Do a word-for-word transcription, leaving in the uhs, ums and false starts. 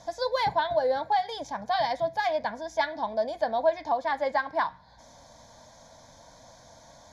可是卫环委员会立场，照理来说在野党是相同的，你怎么会去投下这张票？